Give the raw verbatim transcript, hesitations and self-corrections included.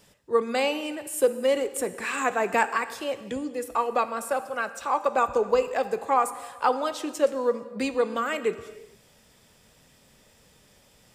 Remain submitted to God. Like, God, I can't do this all by myself. When I talk about the weight of the cross, I want you to be reminded